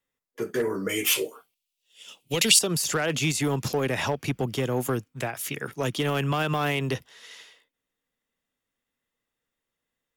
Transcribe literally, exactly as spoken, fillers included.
that they were made for. What are some strategies you employ to help people get over that fear? Like, you know, in my mind,